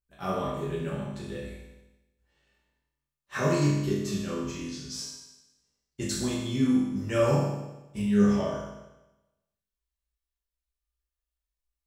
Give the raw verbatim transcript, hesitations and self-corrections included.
I want you to know him today. How do you get to know Jesus? It's when you know in your heart